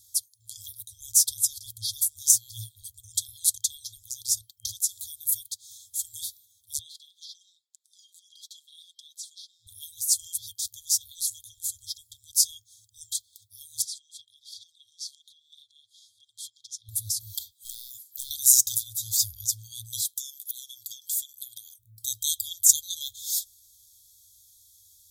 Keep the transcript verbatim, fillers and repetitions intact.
zum Coronavirus jetzt tatsächlich beschaffen ist, die Blute ausgetauscht und gesagt, das hat trotzdem keinen Effekt für mich. Also ich glaube schon, wirklich die Wahl dazwischen i O S zwölf hat gewisse Auswirkungen für bestimmte Nutzer und i O S zwölf hat eigentlich keine Auswirkungen, aber dann findet das einfach so. Ja, das ist definitiv so. Also wenn wir nicht den einen Grund finden oder der, der Grund, sagen wir mal,